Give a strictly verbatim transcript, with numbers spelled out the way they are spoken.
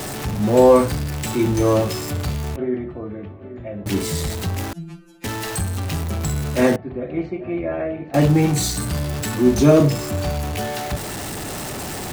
more in your pre-recorded entries. And to the A C K I admins, good job.